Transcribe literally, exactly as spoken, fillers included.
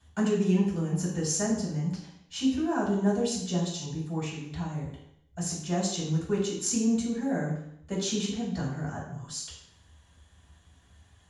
Under the influence of this sentiment, she threw out another suggestion before she retired, a suggestion with which it seemed to her that she should have done her utmost.